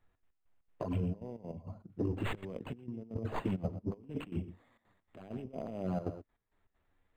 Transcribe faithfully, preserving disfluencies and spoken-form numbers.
الله، ده انت شوقتني ان انا اروح سينما. بقول لك ايه، تعالي بقى